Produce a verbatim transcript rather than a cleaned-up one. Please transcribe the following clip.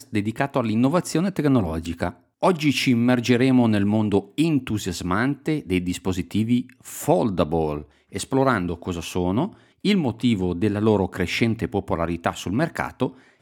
dedicato all'innovazione tecnologica. Oggi ci immergeremo nel mondo entusiasmante dei dispositivi foldable, esplorando cosa sono, il motivo della loro crescente popolarità sul mercato